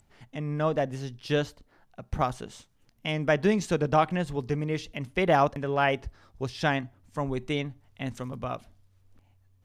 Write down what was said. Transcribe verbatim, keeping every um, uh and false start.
and know that this is just a process. And by doing so, the darkness will diminish and fade out, and the light will shine from within and from above.